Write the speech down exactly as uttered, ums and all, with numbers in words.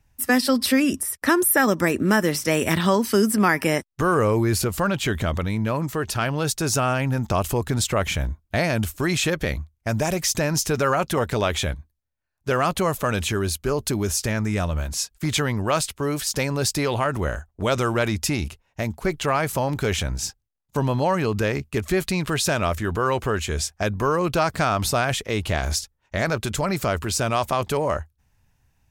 special treats. Come celebrate Mother's Day at Whole Foods Market. Burrow is a furniture company known for timeless design and thoughtful construction and free shipping, and that extends to their outdoor collection. Their outdoor furniture is built to withstand the elements, featuring rust-proof stainless steel hardware, weather-ready teak, and quick-dry foam cushions. For Memorial Day, get fifteen percent off your Burrow purchase at burrow dot com slash A cast and up to twenty-five percent off outdoor.